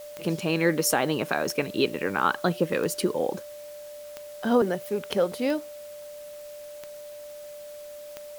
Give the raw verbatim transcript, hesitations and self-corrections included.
container deciding if I was going to eat it or not, like if it was too old. Oh, and the food killed you?